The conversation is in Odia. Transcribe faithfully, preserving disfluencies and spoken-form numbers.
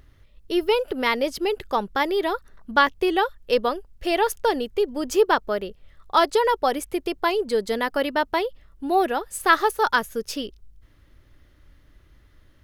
ଇଭେଣ୍ଟ ମ୍ୟାନେଜମେଣ୍ଟ କମ୍ପାନୀର ବାତିଲ ଏବଂ ଫେରସ୍ତ ନୀତି ବୁଝିବା ପରେ, ଅଜଣା ପରିସ୍ଥିତି ପାଇଁ ଯୋଜନା କରିବା ପାଇଁ ମୋର ସାହସ ଆସୁଛି।